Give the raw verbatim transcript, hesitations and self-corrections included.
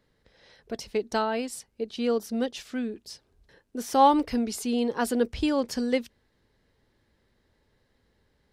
But if it dies, it yields much fruit. The psalm can be seen as an appeal to live